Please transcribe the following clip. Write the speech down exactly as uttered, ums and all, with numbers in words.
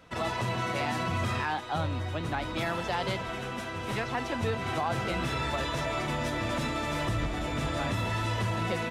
And uh, um, when Nightmare was added, you just had to move Godkin was